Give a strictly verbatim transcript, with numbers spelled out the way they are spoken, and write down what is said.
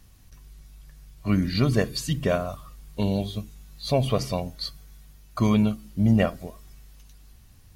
Rue Joseph Sicard, onze, cent soixante Cosne-Minervois